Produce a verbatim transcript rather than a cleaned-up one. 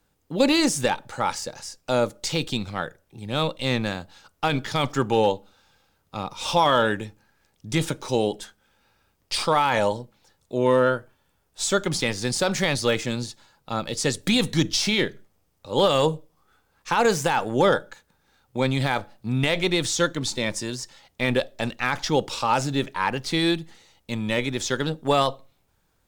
what is that process of taking heart, you know, in an uncomfortable, uh, hard, difficult trial or circumstances? In some translations, um, it says, be of good cheer. Hello? How does that work when you have negative circumstances and an actual positive attitude in negative circumstances? Well,